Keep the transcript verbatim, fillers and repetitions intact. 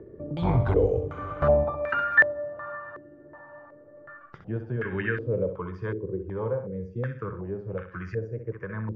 Vincro. Yo estoy orgulloso de la Policía Corregidora, me siento orgulloso de la policía, sé que tenemos